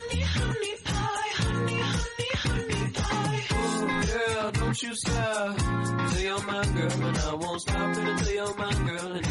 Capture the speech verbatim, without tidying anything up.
Honey pie, honey, honey, honey pie. Oh girl, don't you stop till you're my girl, and I won't stop till you're my girl.